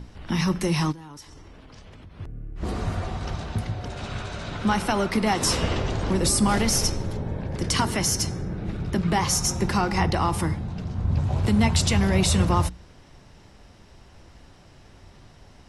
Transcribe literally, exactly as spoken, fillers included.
I hope they held out. My fellow cadets were the smartest, the toughest, the best the C O G had to offer. The next generation of officers.